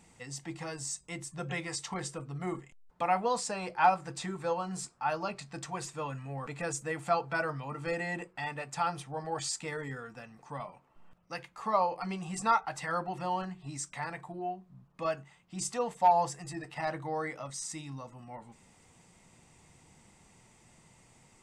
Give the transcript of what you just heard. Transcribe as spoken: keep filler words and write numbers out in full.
is because it's the biggest twist of the movie. But I will say, out of the two villains, I liked the twist villain more because they felt better motivated and at times were more scarier than Crow. Like Crow, I mean, he's not a terrible villain, he's kind of cool, but he still falls into the category of C-level Marvel.